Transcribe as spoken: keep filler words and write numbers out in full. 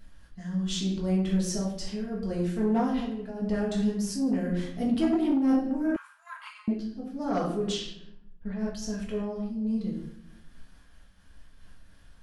Now she blamed herself terribly for not having gone down to him sooner and given him that word of warning of love, which perhaps after all he needed.